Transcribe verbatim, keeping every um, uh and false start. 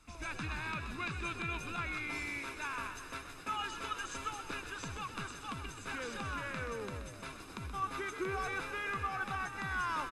Crew, how you feeling right about now?